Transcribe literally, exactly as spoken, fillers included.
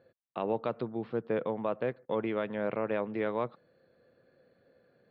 Abokatu bufete on batek hori baino errore handiagoak joko ditu.